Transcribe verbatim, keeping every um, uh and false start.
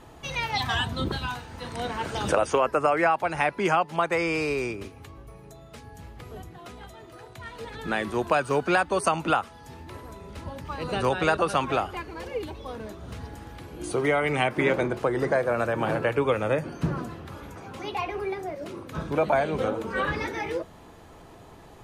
चला सो आता जाऊया आपण हॅपी हब मध्ये. नाही झोपा झोपला तो संपला झोपला तो संपला. So we are in happy hub. पहिले काय करणार आहे माझा टॅटू करणार आहे. तुला पाहिलं का